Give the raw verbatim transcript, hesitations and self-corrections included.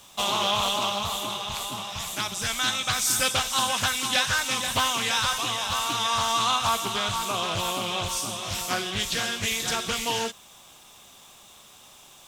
نبض من بسته به آهنگ الفای ابعاد بلاست قلبی که می‌تپه